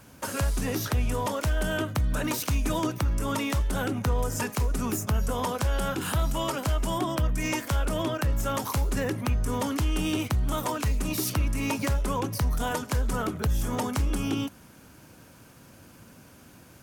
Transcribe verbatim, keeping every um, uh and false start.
خطش خیارم من ایشکی یا تو دنیا انداز تو دوست ندارم هوار هوار بیقرارتم خودت میدونی محال ایشکی دیگر رو تو قلب من بشونی